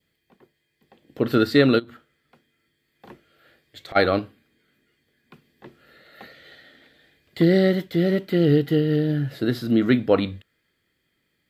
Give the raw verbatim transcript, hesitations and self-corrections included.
put it to the same loop, just tie it on. Da, da, da, da, da. So this is my rig body.